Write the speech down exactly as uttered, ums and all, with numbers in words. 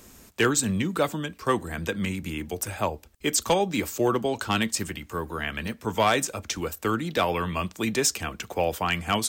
There is a new government program that may be able to help. It's called the Affordable Connectivity Program, and it provides up to a thirty dollars monthly discount to qualifying households